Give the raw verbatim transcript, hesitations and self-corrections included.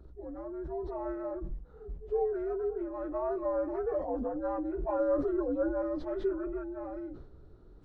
หัวหน้าไม่เข้าใจอ่ะช่วงนี้ไม่มีรายได้เลยถ้าเกิดออกจากงานนี้ไปจะอยู่ยังไงจะใช้ชีวิตยังไง